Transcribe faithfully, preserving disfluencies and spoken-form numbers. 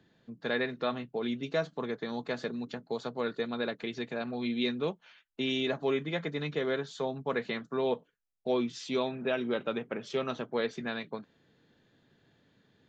entrar en todas mis políticas porque tengo que hacer muchas cosas por el tema de la crisis que estamos viviendo. Y las políticas que tienen que ver son, por ejemplo, cohesión de la libertad de expresión, no se puede decir nada en contra